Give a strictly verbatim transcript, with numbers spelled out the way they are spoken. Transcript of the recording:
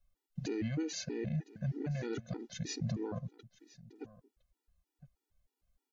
the U S A, and many other countries in the world.